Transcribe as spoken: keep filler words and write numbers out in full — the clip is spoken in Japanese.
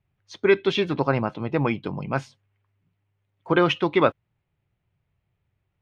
スプレッドシートとかにまとめてもいいと思います。これをしておけば